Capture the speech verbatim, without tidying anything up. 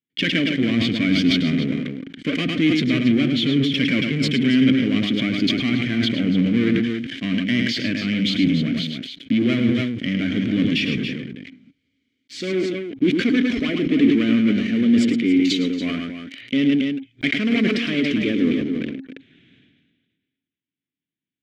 Check out philosophizes dot org. For updates about new episodes, check out Instagram at Philosophizes Podcast, all one word, on X at I am Stephen West. Be well, and I hope you love the show today. So, we've covered quite a bit of ground on the Hellenistic age so far, and, and I kind of want to tie it together a little bit.